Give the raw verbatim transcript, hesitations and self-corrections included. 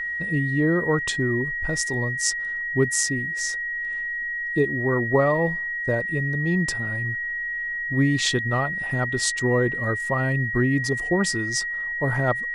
in a year or two pestilence would cease. It were well that in the meantime we should not have destroyed our fine breeds of horses, or have